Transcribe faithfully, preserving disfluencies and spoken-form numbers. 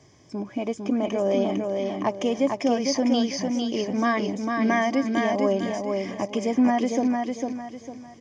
mujeres que me rodean, aquellas que hoy son hijas, hermanas, madres y abuelas, aquellas madres solteras